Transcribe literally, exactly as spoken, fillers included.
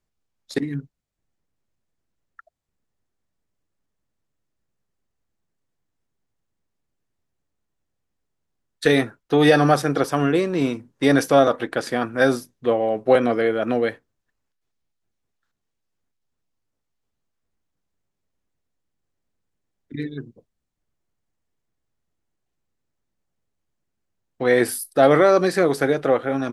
Sí, sí, tú ya nomás entras a un link y tienes toda la aplicación. Es lo bueno de la nube. Sí. Pues la verdad a mí sí me gustaría trabajar en una